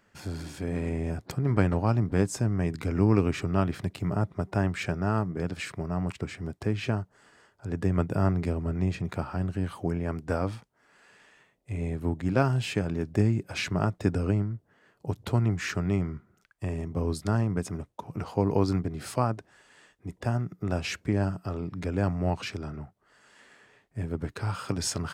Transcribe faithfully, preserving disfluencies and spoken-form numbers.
והטונים ביינורליים בעצם התגלו לראשונה לפני כמעט מאתיים שנה, ב-אלף שמונה מאות שלושים ותשע, על ידי מדען גרמני שנקרא היינריך וויליאם דאב, והוא גילה שעל ידי השמעת תדרים או טונים שונים באוזניים, בעצם לכל, לכל אוזן בנפרד, ניתן להשפיע על גלי המוח שלנו, ובכך לסנכרן